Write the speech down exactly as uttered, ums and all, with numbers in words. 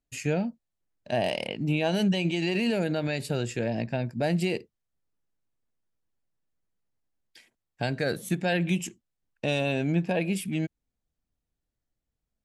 çalışıyor. Ee, dünyanın dengeleriyle oynamaya çalışıyor yani kanka. Bence kanka süper güç e, müper güç